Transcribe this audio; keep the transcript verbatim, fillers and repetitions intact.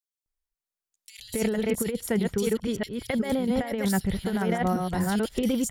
Per la sicurezza di tutti è bene entrare una persona alla volta ed evitare